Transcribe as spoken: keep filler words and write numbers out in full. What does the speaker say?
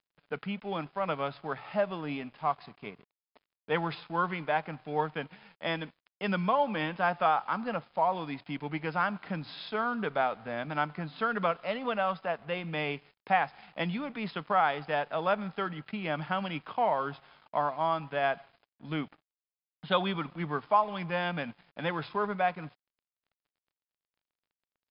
the people in front of us were heavily intoxicated. They were swerving back and forth, and, and in the moment, I thought, I'm going to follow these people because I'm concerned about them, and I'm concerned about anyone else that they may pass. And you would be surprised at eleven thirty p.m. how many cars are on that loop. So we would we were following them, and, and they were swerving back and